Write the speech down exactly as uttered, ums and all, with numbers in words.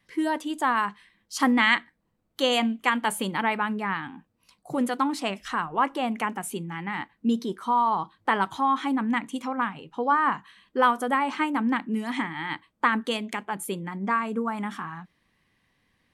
เพื่อที่จะชนะเกณฑ์การตัดสินอะไรบางอย่างคุณจะต้องเช็คค่ะว่าเกณฑ์การตัดสินนั้นน่ะมีกี่ข้อแต่ละข้อให้น้ำหนักที่เท่าไหร่เพราะว่าเราจะได้ให้น้ำหนักเนื้อหาตามเกณฑ์การตัดสินนั้นได้ด้วยนะคะ